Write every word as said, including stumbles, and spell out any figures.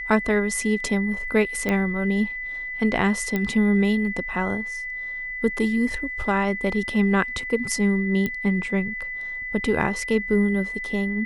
Arthur received him with great ceremony, and asked him to remain at the palace. But the youth replied that he came not to consume meat and drink, but to ask a boon of the king.